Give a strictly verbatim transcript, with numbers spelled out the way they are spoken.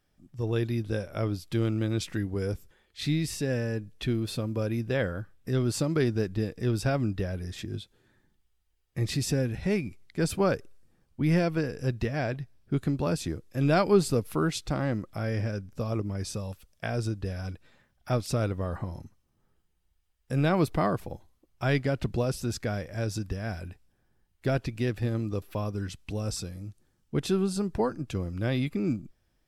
the lady that I was doing ministry with, she said to somebody there, it was somebody that did, it was having dad issues. And she said, hey, guess what? We have a, a dad who can bless you. And that was the first time I had thought of myself as a dad outside of our home. And that was powerful. I got to bless this guy as a dad, got to give him the Father's blessing, which was important to him. Now you can,